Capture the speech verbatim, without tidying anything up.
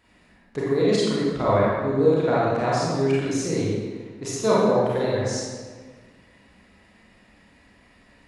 The greatest Greek poet, who lived about a thousand years B C, is still world famous.